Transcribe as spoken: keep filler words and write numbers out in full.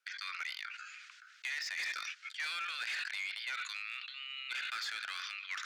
Es todo amarillo. ¿Qué es esto? Yo lo describiría como un espacio de trabajo